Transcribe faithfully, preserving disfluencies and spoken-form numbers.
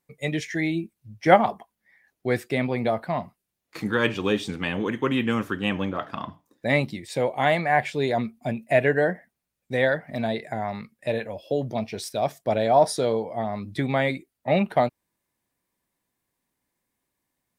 industry job with gambling dot com. Congratulations, man. What, what are you doing for gambling dot com? Thank you. So I'm actually, I'm an editor there, and I um, edit a whole bunch of stuff, but I also um, do my own content.